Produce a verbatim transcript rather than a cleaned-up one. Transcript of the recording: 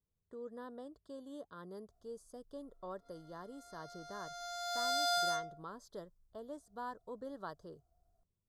Tournament के लिए आनंद के सेकंड और तैयारी साझेदार Spanish grand master Elizbar Ubilava थे।